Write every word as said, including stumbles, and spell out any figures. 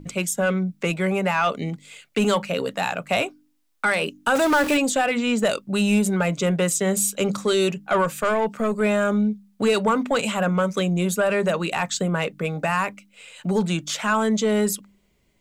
It takes some figuring it out and being okay with that, okay? All right, other marketing strategies that we use in my gym business include a referral program. We at one point had a monthly newsletter that we actually might bring back. We'll do challenges.